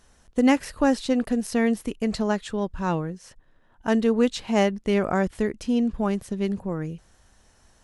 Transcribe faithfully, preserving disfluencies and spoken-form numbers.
The next question concerns the intellectual powers, under which head there are thirteen points of inquiry.